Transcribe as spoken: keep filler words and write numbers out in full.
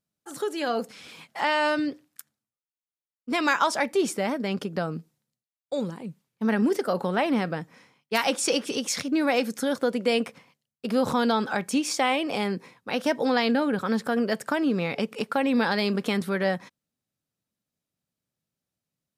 Het goed in je hoofd. Um, nee, maar als artiest, hè, denk ik dan. Online. Ja, maar dan moet ik ook online hebben. Ja, ik, ik, ik schiet nu weer even terug dat ik denk... Ik wil gewoon dan artiest zijn. En, maar ik heb online nodig. Anders kan dat kan niet meer. Ik, ik kan niet meer alleen bekend worden...